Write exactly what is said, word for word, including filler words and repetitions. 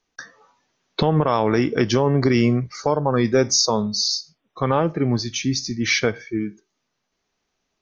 Tom Rowley e John Green formano i Dead Sons con altri musicisti di Sheffield.